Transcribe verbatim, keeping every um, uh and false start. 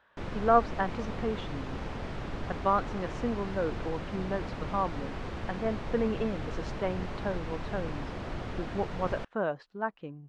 He loves anticipation, advancing a single note or a few notes for harmony, and then filling in the sustained tone or tones with what was at first lacking.